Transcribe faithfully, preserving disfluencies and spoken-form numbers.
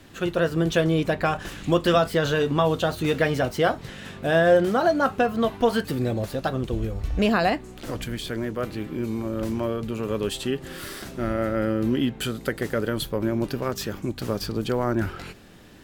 Przychodzi trochę zmęczenie i taka motywacja, że mało czasu i organizacja, no ale na pewno pozytywne emocje, tak bym to ujął. Michale? Oczywiście, jak najbardziej, ma dużo radości i tak jak Adrian wspomniał, motywacja, motywacja do działania.